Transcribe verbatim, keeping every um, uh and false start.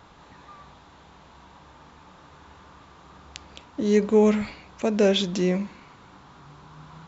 егор подожди